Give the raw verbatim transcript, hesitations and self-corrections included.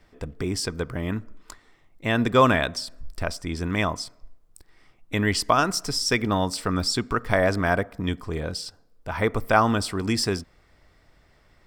the base of the brain, and the gonads, testes in males. In response to signals from the suprachiasmatic nucleus, the hypothalamus releases